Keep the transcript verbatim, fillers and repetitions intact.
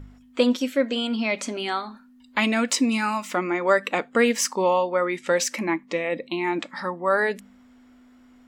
Thank you for being here, Tamil. I know Tamil from my work at Brave School, where we first connected, and her words